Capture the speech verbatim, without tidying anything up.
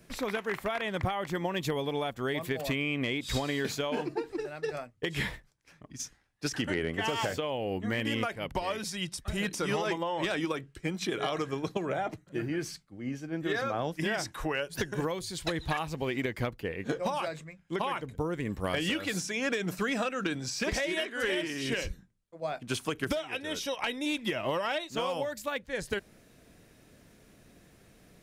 So it's every Friday in the Power Trip Morning Show, a little after eight fifteen, eight twenty or so. And I'm done. It, just keep eating. It's okay. So you many like cupcakes. Buzz eats pizza you Home like, Alone. Yeah, you like pinch it yeah. out of the little wrap. Did he just squeeze it into yeah. his mouth? He's yeah. quit. It's the grossest way possible to eat a cupcake. Don't Hawk. judge me. Look Hawk. like the birthing process. And you can see it in three hundred sixty Pay degrees. Attention. What? You just flick your the finger initial, I need you, all right? So no. it works like this. They're